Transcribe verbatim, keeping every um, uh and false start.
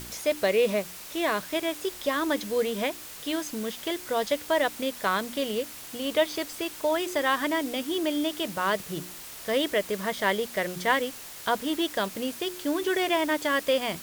से परे है कि आखिर ऐसी क्या मजबूरी है कि उस मुश्किल प्रोजेक्ट पर अपने काम के लिए लीडरशिप से कोई सराहना नहीं मिलने के बाद भी कई प्रतिभाशाली कर्मचारी अभी भी कंपनी से क्यों जुड़े रहना चाहते हैं।